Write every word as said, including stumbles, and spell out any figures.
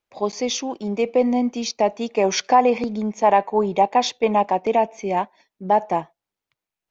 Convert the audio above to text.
Prozesu independentistatik euskal herrigintzarako irakaspenak ateratzea bata.